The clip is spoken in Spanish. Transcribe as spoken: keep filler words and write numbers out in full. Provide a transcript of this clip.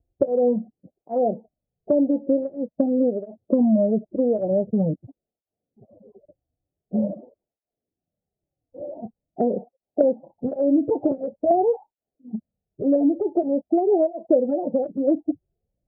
Pero, a ver, cuando tú lees un libro, ¿cómo describieron los mundos? Eh, pues, lo único que me claro, lo único que me claro es la forma de hacer